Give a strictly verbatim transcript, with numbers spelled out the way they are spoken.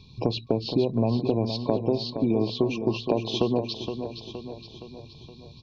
Aquesta espècie manca d'escates i els seus costats són extrems.